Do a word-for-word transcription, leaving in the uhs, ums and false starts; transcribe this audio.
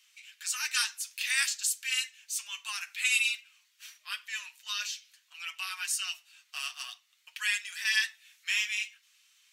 Because I got some cash to spend. Someone bought a painting. I'm feeling flush. I'm going to buy myself uh, uh, a brand new hat, maybe.